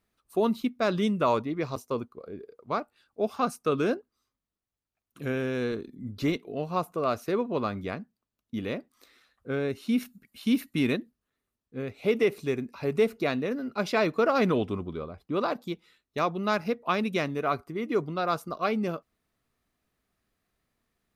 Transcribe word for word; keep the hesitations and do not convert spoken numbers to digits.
Von Hippel-Lindau diye bir hastalık var. O hastalığın e, gen, o hastalığa sebep olan gen ile e, H I V birin e, hedeflerin hedef genlerinin aşağı yukarı aynı olduğunu buluyorlar. Diyorlar ki ya bunlar hep aynı genleri aktive ediyor. Bunlar aslında aynı